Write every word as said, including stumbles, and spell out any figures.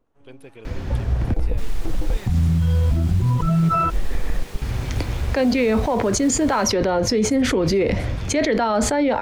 De repente que le doy mucha importancia ahí. 根据霍普金斯大学的最新数据，截止到三月